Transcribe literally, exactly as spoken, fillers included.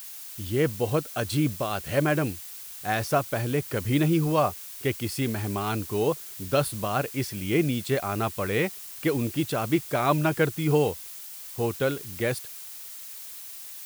ये बहुत अजीब बात है मैडम। ऐसा पहले कभी नहीं हुआ कि किसी मेहमान को दस बार इसलिए नीचे आना पड़े कि उनकी चाबी काम न करती हो। Hotel guest